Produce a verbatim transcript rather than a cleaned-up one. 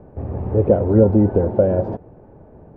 It got real deep there fast.